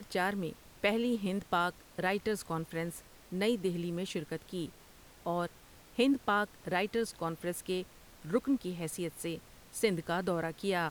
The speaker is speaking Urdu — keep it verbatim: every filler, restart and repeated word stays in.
چار میں پہلی ہند پاک رائٹرز کانفرنس نئی دہلی میں شرکت کی اور ہند پاک رائٹرز کانفرنس کے رکن کی حیثیت سے سندھ کا دورہ کیا ۔